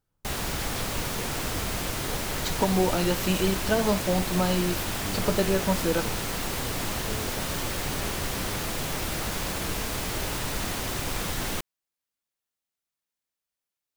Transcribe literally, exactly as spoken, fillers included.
Como ainda assim ele traz um ponto, mas você poderia considerar.